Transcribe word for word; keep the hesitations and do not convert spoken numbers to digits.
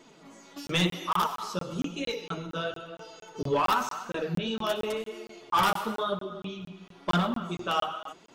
मैं आप सभी के अंदर वास करने वाले आत्मा रूपी परम पिता